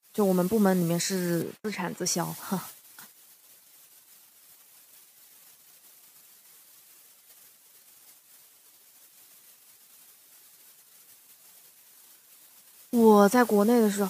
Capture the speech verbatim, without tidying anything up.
就我们部门里面是自产自销哈。我在国内的时